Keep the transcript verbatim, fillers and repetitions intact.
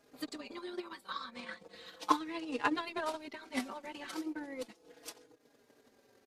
situation. No, no, there was. Oh man, already. I'm not even all the way down there. And already a hummingbird.